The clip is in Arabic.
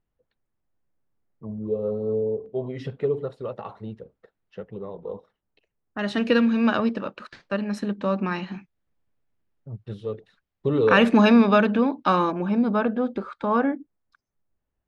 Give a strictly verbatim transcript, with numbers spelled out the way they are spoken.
و... وبيشكلوا في نفس الوقت عقليتك بشكل ما او باخر. علشان كده مهم قوي تبقى بتختار الناس اللي بتقعد معاها. بالظبط. كل ده. عارف، مهم برضو اه مهم برضو تختار